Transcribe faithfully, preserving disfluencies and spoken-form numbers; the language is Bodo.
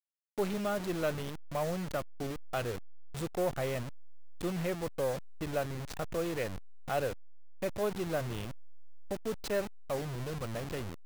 कहिमा जिल्लानि माउन्ट जापफु आरो जुक' हायेन, जुन्हेबोट' जिल्लानि सात'ई रेन्ज आरो फेक जिल्लानि पफुत्सेर'आव नुनो मोननाय जायो।